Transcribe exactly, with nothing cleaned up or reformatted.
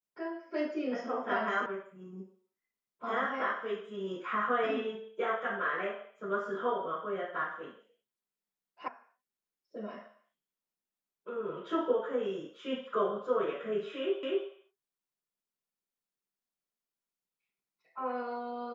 跟飞机有那什么通常搭关系？飞机，还哦，还要搭飞机，他会要干嘛嘞？什么时候我们会要搭飞机？是吗？嗯，出国可以去工作，也可以去。呃，